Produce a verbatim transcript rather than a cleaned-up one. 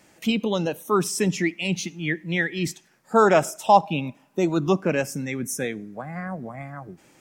people in the first century ancient Near East heard us talking, they would look at us and they would say, wow, wow.